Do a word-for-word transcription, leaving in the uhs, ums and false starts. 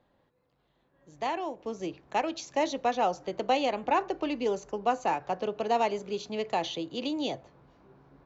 Здорово, Пузырь. Короче, скажи, пожалуйста, это боярам правда полюбилась колбаса, которую продавали с гречневой кашей, или нет?